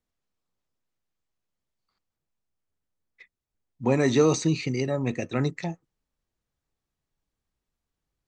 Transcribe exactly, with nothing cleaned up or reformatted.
Bueno, yo soy ingeniero en mecatrónica.